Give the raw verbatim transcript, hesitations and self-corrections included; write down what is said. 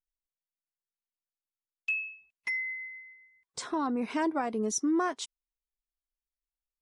Tom, your handwriting is much